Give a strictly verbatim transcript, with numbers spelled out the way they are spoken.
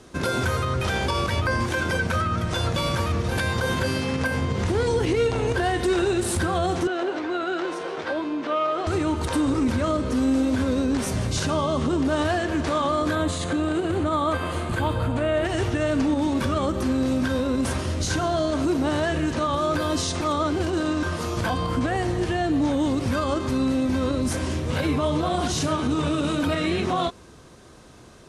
Kul himmet üstadımız, onda yoktur yadımız. Şah-ı Merdan aşkına hak ve de muradımız. Şah-ı Merdan aşkını hak vere muradımız. Eyvallah Şahım eyvallah.